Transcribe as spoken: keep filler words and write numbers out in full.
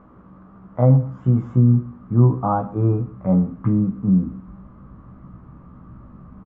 N C C, U R A and P E.